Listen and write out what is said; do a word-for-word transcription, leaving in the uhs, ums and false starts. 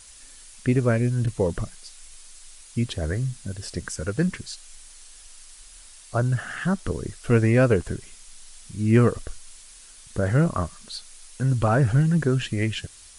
be divided into four parts, each having a distinct set of interests. Unhappily for the other three, Europe, by her arms and by her negotiation,